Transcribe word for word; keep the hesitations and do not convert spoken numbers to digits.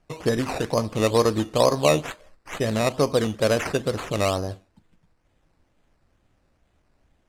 chiarisce quanto il lavoro di Torvalds sia nato per interesse personale.